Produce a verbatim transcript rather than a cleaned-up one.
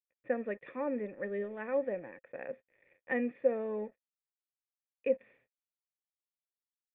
it sounds like Tom didn't really allow them access. And so it's